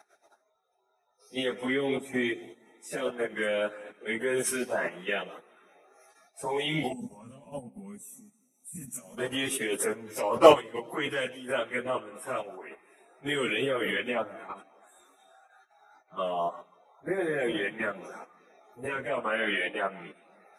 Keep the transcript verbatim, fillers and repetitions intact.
你也不用去像那个维根斯坦一样，从英国跑到奥国去，去找那些学生，找到以后跪在地上跟他们忏悔，没有人要原谅他，啊，没有人要原谅他，人家干嘛要原谅你？